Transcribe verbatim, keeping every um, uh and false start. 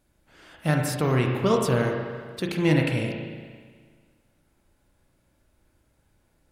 and Story Quilter to communicate.